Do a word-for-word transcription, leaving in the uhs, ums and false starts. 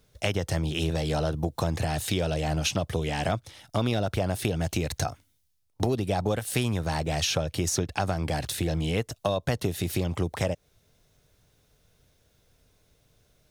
Egyetemi évei alatt bukkant rá Fiala János naplójára, ami alapján a filmet írta. Bódi Gábor fényvágással készült avantgárd filmjét a Petőfi Filmklub keret